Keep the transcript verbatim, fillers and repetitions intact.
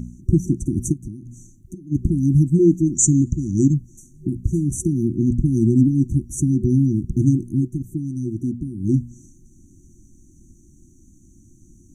Pickett's got a ticket, got on the plane, had more drinks on the plane, got passed out on the plane and woke up sober up, and then I got flying over Dubai.